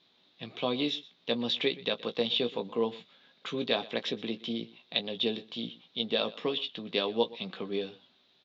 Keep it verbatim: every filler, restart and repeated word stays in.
employees demonstrate their potential for growth through their flexibility and agility in their approach to their work and career.